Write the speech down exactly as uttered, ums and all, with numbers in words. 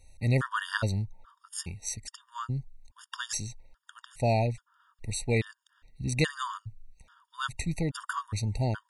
and everybody has them. Let's see, sixty-one with places, twenty-five persuaded. It is getting on. We'll have two-thirds of Congress in time.